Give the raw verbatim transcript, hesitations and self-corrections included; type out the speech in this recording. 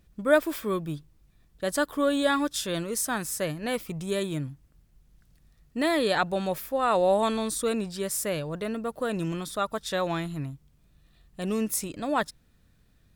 Bere foforo bi, gyata kro yi ahokyere no esan sɛ na afidi ayi no. Na ye abomofo a wo ho no nso anigye sɛ wode no bɛkɔ anim no so akɔkyerɛ wɔn hene. Ɛno nti na wa